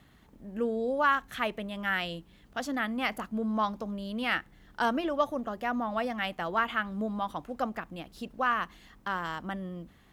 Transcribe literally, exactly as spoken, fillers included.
รู้ว่าใครเป็นยังไงเพราะฉะนั้นเนี่ยจากมุมมองตรงนี้เนี่ยเอ่อไม่รู้ว่าคุณกอแก้วมองว่ายังไงแต่ว่าทางมุมมองของผู้กำกับเนี่ยคิดว่าอ่ามัน